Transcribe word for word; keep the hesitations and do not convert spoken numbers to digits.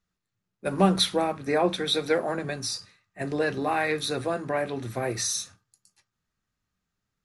The monks robbed the altars of their ornaments and led lives of unbridled vice.